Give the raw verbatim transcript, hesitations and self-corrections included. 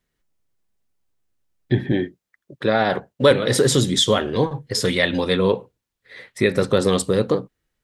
Ujú. Claro. Bueno, eso, eso es visual, ¿no? Eso ya el modelo, ciertas cosas no nos puede